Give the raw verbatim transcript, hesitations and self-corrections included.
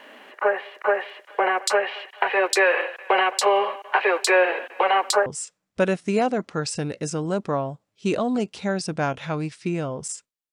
push, push. When I push, I feel good. When I pull, I feel good. When I push. But if the other person is a liberal, he only cares about how he feels.